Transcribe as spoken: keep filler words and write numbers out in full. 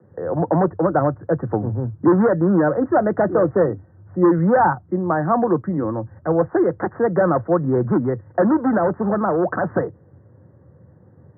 omo da ho etefo ye wi adi nya enti na make sure say see we are in my humble opinion no e wo say ye catch Ghana for the eje ye enu bi na wo so na wo ka say